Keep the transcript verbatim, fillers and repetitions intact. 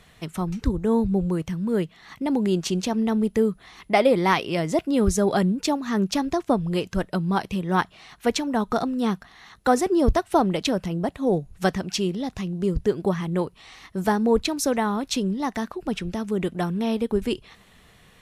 Giải phóng thủ đô mùng mười tháng mười năm một nghìn chín trăm năm mươi tư đã để lại rất nhiều dấu ấn trong hàng trăm tác phẩm nghệ thuật ở mọi thể loại, và trong đó có âm nhạc. Có rất nhiều tác phẩm đã trở thành bất hủ và thậm chí là thành biểu tượng của Hà Nội. Và một trong số đó chính là ca khúc mà chúng ta vừa được đón nghe đấy quý vị.